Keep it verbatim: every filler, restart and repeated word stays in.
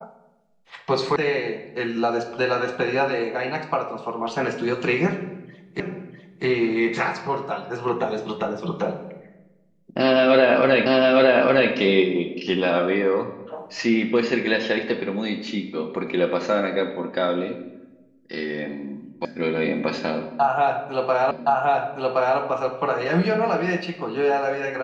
pues fue el- la des- de la despedida de Gainax para transformarse en Estudio Trigger. Y ya, es brutal, es brutal, es brutal, es brutal. Ah, Ahora, ahora, ah, ahora, ahora que, que la veo, sí, puede ser que la haya visto, pero muy de chico, porque la pasaban acá por cable, eh, creo que lo habían pasado. Ajá, te lo pagaron, ajá, te lo pagaron pasar por ahí. A mí yo no la vi de chico, yo ya la vi de